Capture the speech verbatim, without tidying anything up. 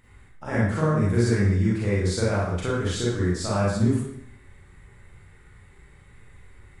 I am currently visiting the U K to set out the Turkish Cypriot side's new